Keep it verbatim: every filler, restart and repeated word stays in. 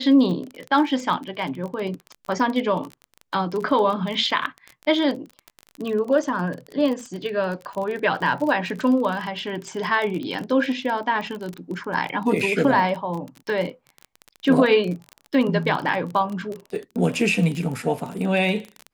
实你当时想着感觉会好像这种呃读课文很傻，但是你如果想练习这个口语表达，不管是中文还是其他语言，都是需要大声的读出来，然后读出来以后，对，就会对你的表达有帮助。对，我支持你这种说法，因为